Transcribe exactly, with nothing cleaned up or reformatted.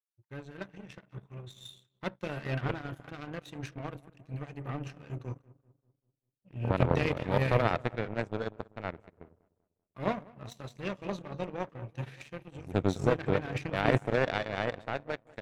وكذا، لأ هي شقة وخلاص. حتى يعني أنا أنا عن نفسي مش معارض فكرة إن الواحد يبقى عنده شقة إيجار آآ وانا كبداية برضه يعني حياة مؤخرا يعني. على فكره الناس بدات تقتنع بالفكره دي. آه، أصل أصل هي خلاص بقى ده الواقع، أنت شايف الظروف ده الاقتصادية اللي بالظبط إحنا بقى، عايشين يعني عايز فيها. تريح عاي- عاي- مش عاجبك